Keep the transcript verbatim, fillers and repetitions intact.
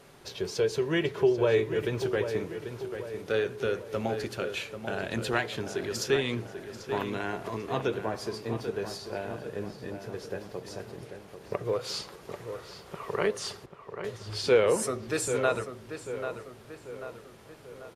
So it's a really cool way of integrating the, the, the multi-touch uh, interactions that you're seeing on, uh, on other devices into this, uh, in, into this desktop setting. Marvelous. Marvelous. All right. All right. So, so this so, is another. So this is another. This is another.